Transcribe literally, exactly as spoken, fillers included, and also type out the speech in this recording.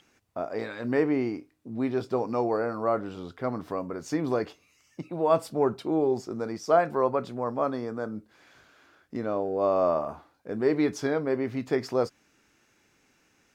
Uh, and maybe we just don't know where Aaron Rodgers is coming from, but it seems like he wants more tools, and then he signed for a bunch of more money, and then, you know, uh, and maybe it's him. Maybe if he takes less